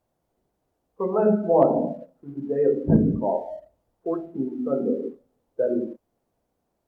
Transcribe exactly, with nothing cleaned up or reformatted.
From Lent one through the day of Pentecost, fourteen Sundays, that is